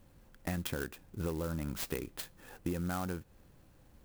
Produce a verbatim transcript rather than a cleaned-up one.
entered the learning state. The amount of